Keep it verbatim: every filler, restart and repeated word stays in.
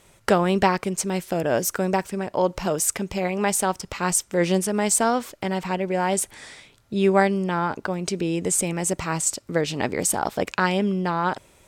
going back into my photos, going back through my old posts, comparing myself to past versions of myself. And I've had to realize you are not going to be the same as a past version of yourself. Like, I am not